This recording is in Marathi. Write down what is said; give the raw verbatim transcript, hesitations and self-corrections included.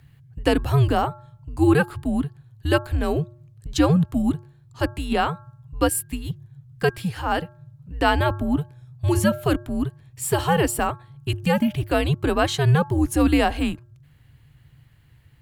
दरभंगा, गोरखपुर, लखनऊ, जौनपुर, हतिया, बस्ती, कथिहार, दानापूर, मुझफ्फरपूर, सहारसा इत्यादी ठिकाणी प्रवाशांना पोहोचवले आहे.